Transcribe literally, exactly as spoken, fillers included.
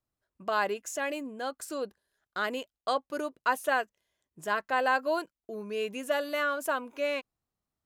बारीकसाणी नकसूद आनी अप्रूप आसात जाका लागून उमेदी जाल्लें हांव सामकें.